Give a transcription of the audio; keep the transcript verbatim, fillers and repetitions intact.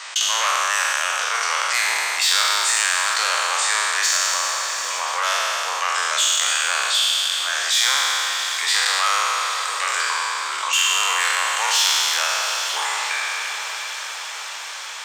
y se va a producir en el momento de la aprobación de esta norma foral por parte de las Generalidades. Una decisión que se ha tomado por parte del Consejo de Gobierno por seguridad jurídica.